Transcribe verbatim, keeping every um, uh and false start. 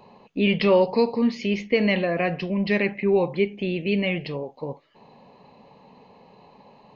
Il gioco consiste nel raggiungere più obiettivi nel gioco.